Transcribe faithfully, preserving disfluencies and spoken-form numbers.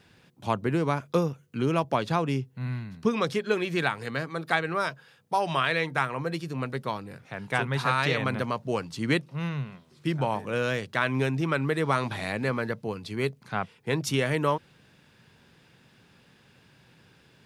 ผ่อนไปด้วยว่าเออหรือเราปล่อยเช่าดีเพิ่งมาคิดเรื่องนี้ทีหลังเห็นไหมมันกลายเป็นว่าเป้าหมายอะไรต่างๆเราไม่ได้คิดถึงมันไปก่อนเนี่ยแผนการไม่ชัดเจนมันจะมาป่วนชีวิตพี่บอกเลยการเงินที่มันไม่ได้วางแผนเนี่ยมันจะป่วนชีวิตเห็นเชียร์ให้น้อง